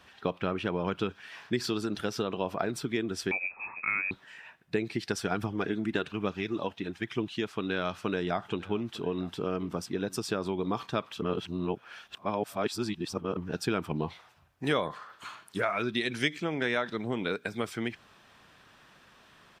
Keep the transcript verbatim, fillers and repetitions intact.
Ich glaube, da habe ich aber heute nicht so das Interesse, darauf einzugehen. Deswegen denke ich, dass wir einfach mal irgendwie darüber reden, auch die Entwicklung hier von der von der Jagd und Hund und ähm, was ihr letztes Jahr so gemacht habt. Ich war auf falsch, ich aber erzähl einfach mal. Ja, ja, also die Entwicklung der Jagd und Hund. Erstmal für mich